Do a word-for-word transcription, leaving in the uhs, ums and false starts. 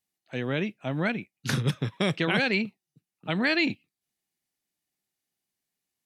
Are you ready? I'm ready. Get ready. I'm ready.